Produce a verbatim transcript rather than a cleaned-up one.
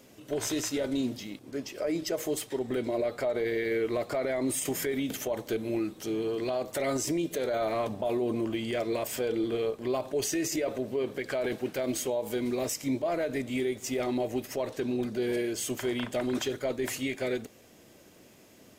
Posesia mingii. Deci aici a fost problema la care, la care am suferit foarte mult, la transmiterea balonului, iar la fel, la posesia pe care puteam să o avem, la schimbarea de direcție am avut foarte mult de suferit, am încercat de fiecare dată.